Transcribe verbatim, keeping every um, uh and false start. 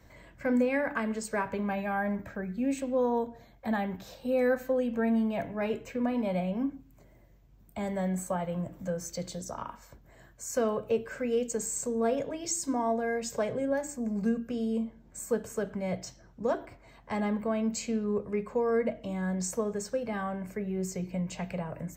From there, I'm just wrapping my yarn per usual, and I'm carefully bringing it right through my knitting and then sliding those stitches off. So it creates a slightly smaller, slightly less loopy slip slip knit look, and I'm going to record and slow this way down for you so you can check it out.